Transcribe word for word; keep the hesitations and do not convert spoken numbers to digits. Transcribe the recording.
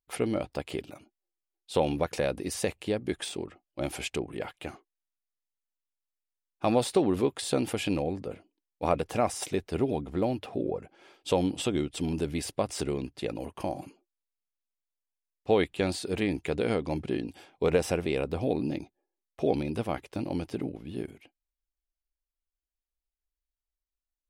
för att möta killen, som var klädd i säckiga byxor och en för stor jacka. Han var storvuxen för sin ålder och hade trassligt rågblont hår som såg ut som om det vispats runt i en orkan. Pojkens rynkade ögonbryn och reserverade hållning påminde vakten om ett rovdjur.